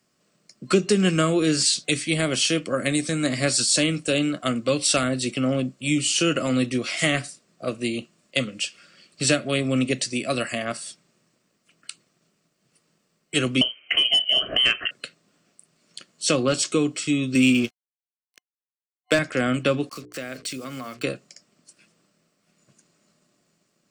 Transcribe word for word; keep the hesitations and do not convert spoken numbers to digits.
good thing to know is if you have a ship or anything that has the same thing on both sides, you can only you should only do half of the image, because that way when you get to the other half, it'll be. So let's go to the background, double click that to unlock it.